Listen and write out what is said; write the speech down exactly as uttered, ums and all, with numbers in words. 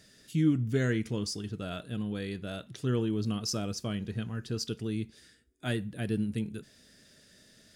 hewed very closely to that in a way that clearly was not satisfying to him artistically. I I didn't think that